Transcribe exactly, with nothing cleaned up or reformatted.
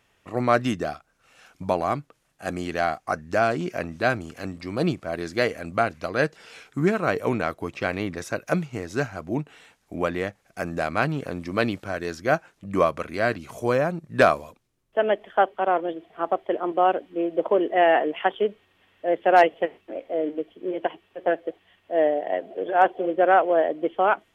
ڕوومادیدا، بەڵام ئەمیرە عەدایی ئەندامی ئەنجومەنی پارێزگای ئەنبار دەڵێت وێڕای ئەو ناکۆچیانەی لەسەر ئەم هێزە هەبوون وەلێ ئەندامانی ئەنجومەنی پارێزگا دوابڕیاری خۆیان داوە. تم اتخاذ قرار مجلس محافظة الأنبار بدخول الحشد سرايا التي تحت رئاسة الوزراء والدفاع